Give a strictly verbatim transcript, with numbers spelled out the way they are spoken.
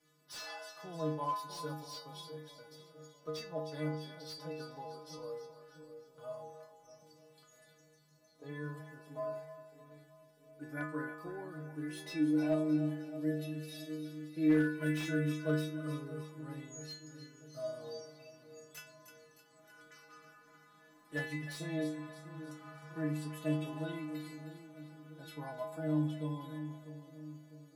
Cooling box itself is supposed to be expensive, but you won't damage it. Just take it a little bit slow. Um, there, here's my evaporator core. There's two Allen wrenches here. Make sure you place the rings. Um, as you can see, it's a pretty substantial leak. That's where all my film's going.